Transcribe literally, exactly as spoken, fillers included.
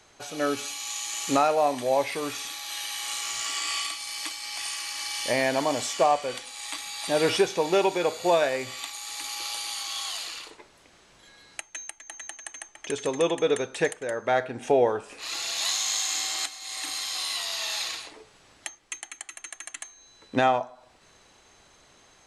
fasteners, nylon washers, and I'm going to stop it. Now there's just a little bit of play, just a little bit of a tick there back and forth. Now